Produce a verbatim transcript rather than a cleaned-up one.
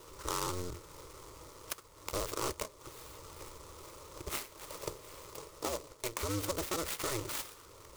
It comes with a set of strings.